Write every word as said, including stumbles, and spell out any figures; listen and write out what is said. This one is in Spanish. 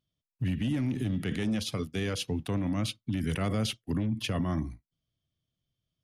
Vivían en pequeñas aldeas autónomas lideradas por un chamán.